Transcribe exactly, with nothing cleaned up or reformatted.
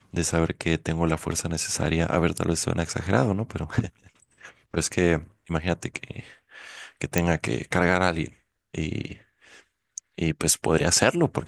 de saber que tengo la fuerza necesaria. A ver, tal vez suena exagerado, ¿no? Pero, pero es que imagínate que, que tenga que cargar a alguien y, y pues podría hacerlo